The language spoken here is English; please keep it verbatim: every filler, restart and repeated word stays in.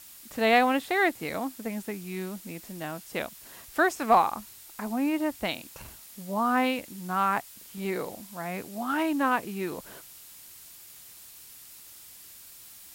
today I want to share with you the things that you need to know too. First of all, I want you to think, why not you, right? Why not you?